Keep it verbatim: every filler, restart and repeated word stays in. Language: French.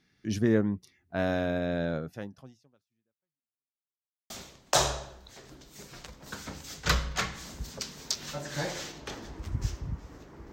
Je vais euh, euh, faire une transition. That's correct.